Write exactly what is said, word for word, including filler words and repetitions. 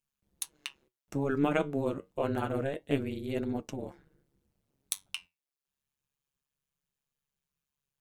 Thuol marabuor onarore e wi yien motwo.